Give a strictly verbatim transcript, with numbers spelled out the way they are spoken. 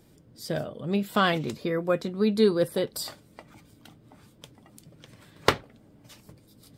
So let me find it here. What did we do with it?